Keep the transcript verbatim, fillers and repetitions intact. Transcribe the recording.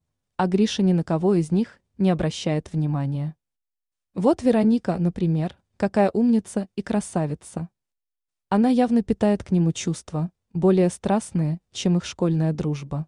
А Гриша ни на кого из них не обращает внимания. Вот Вероника, например, какая умница и красавица. Она явно питает к нему чувства, более страстные, чем их школьная дружба.